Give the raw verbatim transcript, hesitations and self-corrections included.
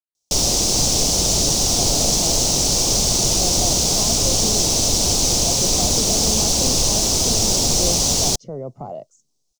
bacterial products.